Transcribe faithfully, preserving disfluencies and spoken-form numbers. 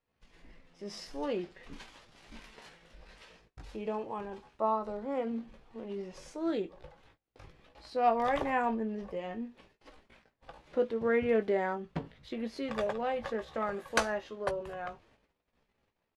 He's asleep. You don't want to bother him when he's asleep. So right now I'm in the den. Put the radio down. So you can see the lights are starting to flash a little now.